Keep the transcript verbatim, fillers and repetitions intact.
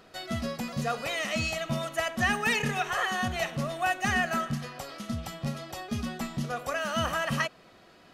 زوي المتتوي الروحاني